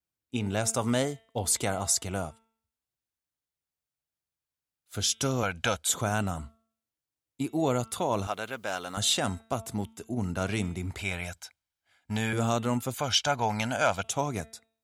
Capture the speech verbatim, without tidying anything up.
Inläst av mig, Oskar Askelöv. Förstör dödsstjärnan. I åratal hade rebellerna kämpat mot det onda rymdimperiet. Nu hade de för första gången övertaget